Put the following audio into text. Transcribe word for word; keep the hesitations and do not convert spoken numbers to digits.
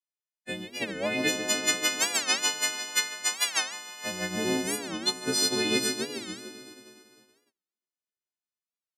Remove the sleeve.